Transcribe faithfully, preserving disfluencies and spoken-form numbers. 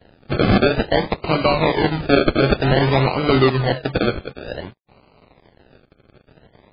ob man daher irgendwo das gemeinsame Angelegen hätte.